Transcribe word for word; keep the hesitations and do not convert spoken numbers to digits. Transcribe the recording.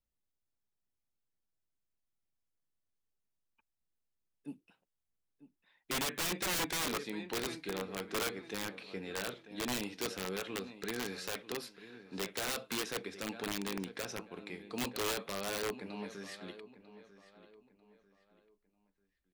Independientemente de los impuestos que la factura que tenga que generar, yo necesito saber los precios exactos de cada pieza que están poniendo en mi casa, porque ¿cómo te voy a pagar algo que no me estás explicando?